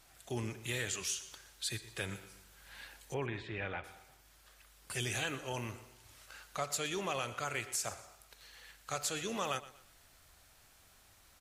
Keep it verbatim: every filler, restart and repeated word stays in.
kun Jeesus sitten oli siellä. Eli hän on, katso Jumalan karitsa, katso Jumalan